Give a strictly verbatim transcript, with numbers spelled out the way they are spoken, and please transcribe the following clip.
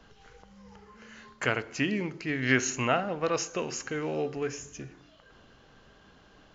картинки весна в ростовской области.